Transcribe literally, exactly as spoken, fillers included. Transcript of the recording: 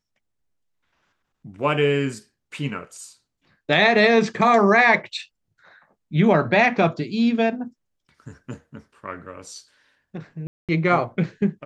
What is peanuts? That is correct. You are back up to even. Progress. You go.